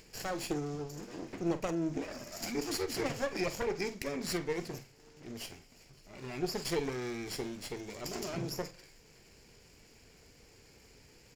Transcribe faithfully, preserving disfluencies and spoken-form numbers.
חי שהוא נתן... אני חושב שיכול להיות, אם כן, שבעצם, למשל, הנוסח של... של... של... אמרנו, הנוסח...